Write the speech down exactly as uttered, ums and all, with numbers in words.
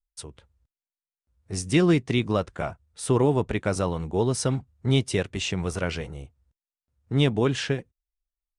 суд. «Сделай три глотка», — сурово приказал он голосом, не терпящим возражений. «Не больше